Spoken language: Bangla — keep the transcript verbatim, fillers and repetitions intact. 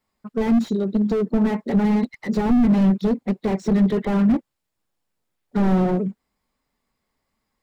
প্ল্যান ছিল কিন্তু কোনো একটা মানে যাওয়া হয় না আর কি একটা অ্যাক্সিডেন্টের কারণে। আহ